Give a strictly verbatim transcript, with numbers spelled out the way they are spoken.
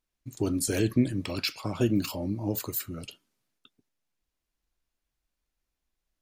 wurden selten im deutschsprachigen Raum aufgeführt.